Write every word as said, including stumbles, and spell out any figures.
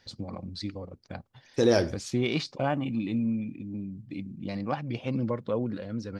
اسمه ولا موسيقى ولا بتاع. كلاعب. بس هي قشطه يعني ال ال ال ال- يعني الواحد بيحن برضه اول ايام زمان.